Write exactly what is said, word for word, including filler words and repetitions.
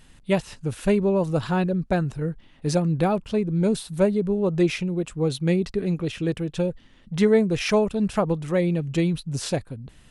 Yet the fable of the Highland Panther is undoubtedly the most valuable addition which was made to English literature during the short and troubled reign of James the Second.